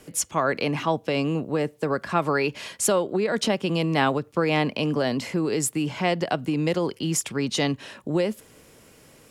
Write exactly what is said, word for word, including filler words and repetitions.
its part in helping with the recovery. So we are checking in now with Brianne England, who is the head of the Middle East region with